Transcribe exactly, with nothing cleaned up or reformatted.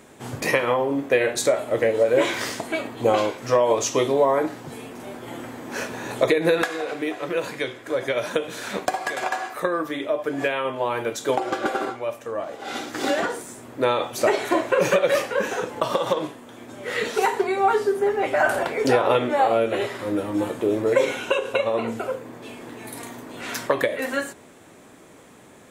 Down there. Stop. Okay, right there. Now draw a squiggle line. Okay, no, no, no, I mean, I mean like a like a, like a curvy up and down line that's going from left to right. This? No, stop. Okay. um, yeah, be more specific. I don't know what you're yeah, I'm. About. I know. I know. I'm not doing very good. Um. Okay. Is this?